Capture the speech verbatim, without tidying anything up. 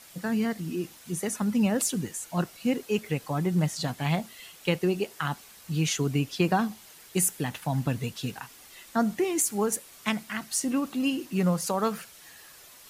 कहा यार ये is there something else to this? और फिर एक रिकॉर्डेड मैसेज आता है कहते हुए कि आप ये शो देखिएगा, इस प्लेटफॉर्म पर देखिएगा. Now this was an absolutely you know sort of